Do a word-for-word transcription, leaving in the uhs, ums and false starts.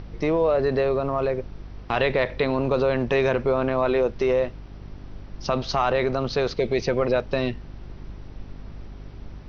थी वो अजय देवगन वाले, हर एक एक्टिंग, उनको जो एंट्री घर पे होने वाली होती है, सब सारे एकदम से उसके पीछे पड़ जाते हैं।